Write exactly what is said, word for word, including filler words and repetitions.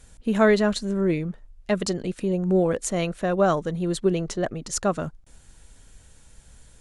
He hurried out of the room, evidently feeling more at saying farewell than he was willing to let me discover.